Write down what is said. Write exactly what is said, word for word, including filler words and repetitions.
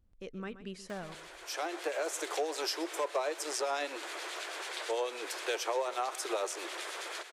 It might be so. Scheint der erste große Schub vorbei zu sein und der Schauer nachzulassen.